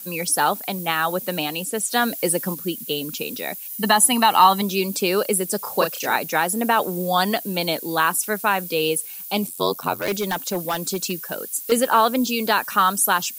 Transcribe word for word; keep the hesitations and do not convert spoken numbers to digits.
yourself. And now with the Mani system is a complete game changer. The best thing about Olive and June too is it's a quick dry. Dries in about one minute, lasts for five days, and full coverage in up to one to two coats. Visit olive and june dot com slash